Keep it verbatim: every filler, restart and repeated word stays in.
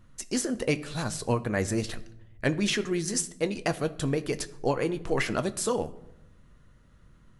It isn't a class organization, and we should resist any effort to make it, or any portion of it, so.